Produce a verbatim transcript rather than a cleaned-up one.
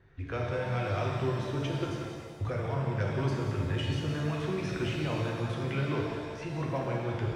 Ridicate ale altor societăți, cu care oamenii de acolo se întâlnesc și sunt nemulțumiți, că și ei au nemulțumirile lor. Sigur, va mai multe